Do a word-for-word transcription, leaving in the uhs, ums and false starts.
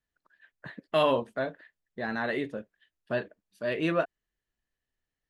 اه فاهم. يعني على ايه طيب؟ ف... فايه بقى؟